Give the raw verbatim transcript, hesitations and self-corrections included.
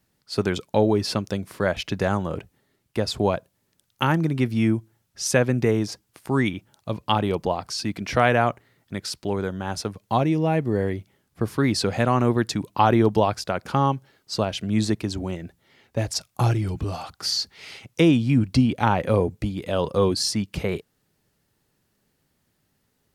so there's always something fresh to download. Guess what? I'm going to give you seven days free of Audioblocks, so you can try it out and explore their massive audio library for free. So head on over to audioblocks.com slash music is win. That's Audioblocks. A U D I O B L O C K